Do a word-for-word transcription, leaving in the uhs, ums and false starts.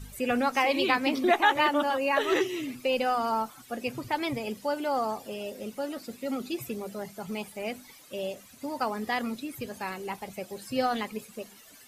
decirlo no académicamente sí, claro. hablando, digamos, pero porque justamente el pueblo eh, el pueblo sufrió muchísimo todos estos meses, eh, tuvo que aguantar muchísimo, o sea, la persecución, la crisis